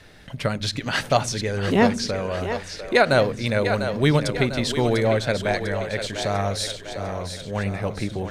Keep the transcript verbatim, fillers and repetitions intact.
I'm trying to just get my thoughts together real yeah. quick. So, uh, yeah. yeah, no, you know, when we went to P T school, we always had a background on exercise, uh, wanting to help people